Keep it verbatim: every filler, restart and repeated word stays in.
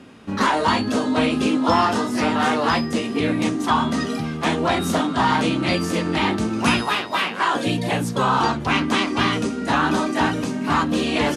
I like the way he waddles and I like to hear him talk. And when somebody makes him mad, whack, whack, whack, how he can squawk. Whack, whack, whack, Donald Duck, copy as